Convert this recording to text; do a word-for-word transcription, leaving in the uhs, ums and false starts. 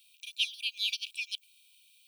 கல்லூரி மாணவர்கள்